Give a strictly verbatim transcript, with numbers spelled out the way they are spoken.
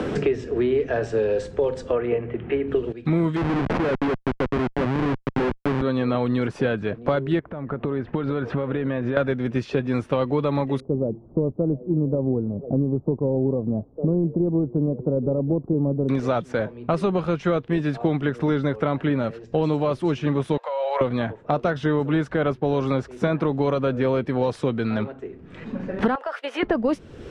Мы увидели все объекты, которые планируются для использования на универсиаде. По объектам, которые использовались во время Азиады две тысячи одиннадцатого года, могу сказать, что остались и недовольны. Они высокого уровня, но им требуется некоторая доработка и модернизация. Особо хочу отметить комплекс лыжных трамплинов. Он у вас очень высокого уровня, а также его близкая расположенность к центру города делает его особенным. В рамках визита гость